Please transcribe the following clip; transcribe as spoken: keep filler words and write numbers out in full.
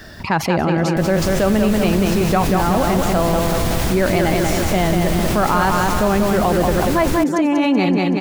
cafe, cafe owners, because there's so many things you don't know until you're in it. And for us, going through all the different licensing and, and